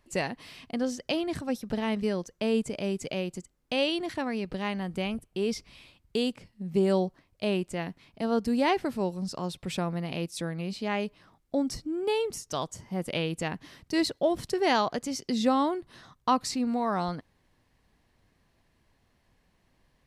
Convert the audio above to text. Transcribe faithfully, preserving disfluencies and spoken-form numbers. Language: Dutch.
En dat is het enige wat je brein wilt. Eten, eten, eten. Het enige waar je brein aan denkt is, ik wil eten. En wat doe jij vervolgens als persoon met een eetstoornis? Jij ontneemt dat het eten. Dus oftewel, het is zo'n oxymoron.